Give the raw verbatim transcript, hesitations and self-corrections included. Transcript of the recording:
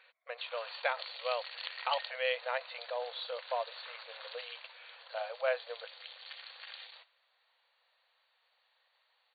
Mention all his stats as well. Alfie, nineteen goals so far this season in the league. Uh, where's number